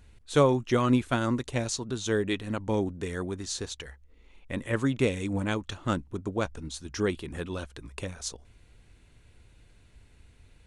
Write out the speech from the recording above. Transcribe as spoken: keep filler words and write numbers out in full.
So Johnny found the castle deserted and abode there with his sister, and every day went out to hunt with the weapons the Draken had left in the castle.